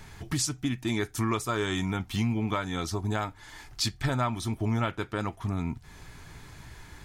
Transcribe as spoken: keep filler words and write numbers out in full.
오피스 빌딩에 둘러싸여 있는 빈 공간이어서 그냥 집회나 무슨 공연할 때 빼놓고는